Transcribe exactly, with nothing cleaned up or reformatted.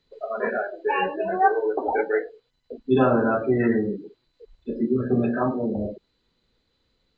Mira, la verdad que, que sí, yo estuve en el campo,